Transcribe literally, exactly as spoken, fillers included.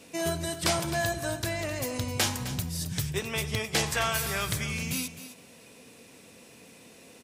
Feel the drum and the bass, it make you get on your feet.